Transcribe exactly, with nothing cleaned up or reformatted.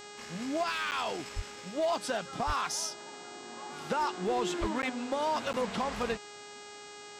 Wow! What a pass! That was remarkable confidence.